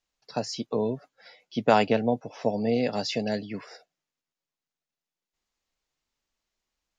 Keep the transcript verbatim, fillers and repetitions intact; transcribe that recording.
Tracey Hove, qui part également pour former Rational Youth.